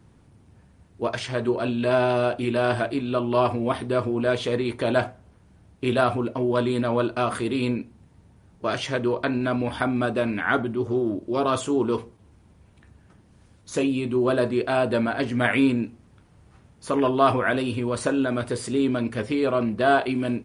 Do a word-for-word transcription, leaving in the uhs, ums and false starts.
وأشهد أن لا إله إلا الله وحده لا شريك له إله الأولين والآخرين وأشهد أن محمدا عبده ورسوله سيد ولد آدم أجمعين صلى الله عليه وسلم تسليما كثيرا دائما